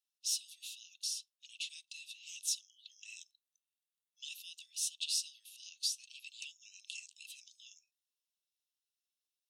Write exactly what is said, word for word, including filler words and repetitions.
Silver Fox, an attractive, handsome older man. My father is such a silver fox that even young women can't leave him alone.